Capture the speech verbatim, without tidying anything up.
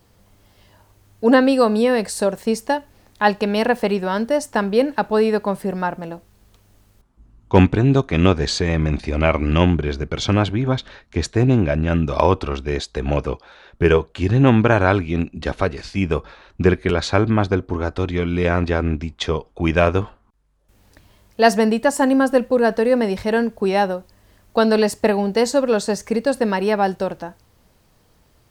Un amigo mío exorcista, al que me he referido antes, también ha podido confirmármelo. Comprendo que no desee mencionar nombres de personas vivas que estén engañando a otros de este modo, pero ¿quiere nombrar a alguien ya fallecido del que las almas del purgatorio le hayan dicho cuidado? Las benditas ánimas del purgatorio me dijeron cuidado, cuando les pregunté sobre los escritos de María Valtorta.